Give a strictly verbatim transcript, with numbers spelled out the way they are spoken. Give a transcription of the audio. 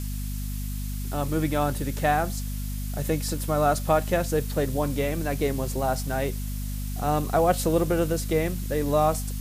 Uh, moving on to the Cavs. I think since my last podcast, they've played one game, and that game was last night. Um, I watched a little bit of this game. They lost